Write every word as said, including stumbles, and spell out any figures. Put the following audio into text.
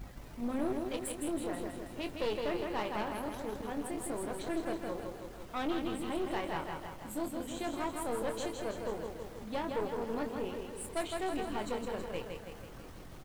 म्हणून एक्सक्लुजन हे पेटंट कायदा जो शोधांचे संरक्षण करतो आणि डिझाईन कायदा जो दृश्य भाग संरक्षित करतो या दोहोंमध्ये स्पष्ट विभाजन करते।